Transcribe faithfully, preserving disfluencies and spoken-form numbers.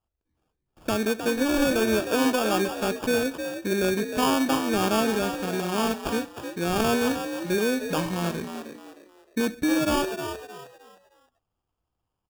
Sanduku hili lenye umbo la mstatili limelipamba na rangi ya samawati, yaani blue bahari. Mipira